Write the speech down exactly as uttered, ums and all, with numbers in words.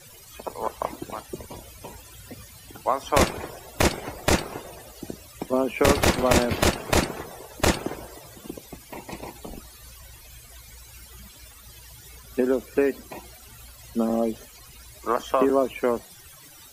One shot. One shot, one M. Hello, play. Nice. Rush shot. He was shot.